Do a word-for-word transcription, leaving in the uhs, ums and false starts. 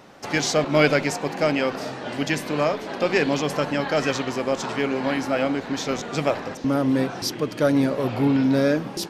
Pierwsze moje takie spotkanie od dwudziestu lat. Kto wie, może ostatnia okazja, żeby zobaczyć wielu moich znajomych. Myślę, że warto. Mamy spotkanie ogólne z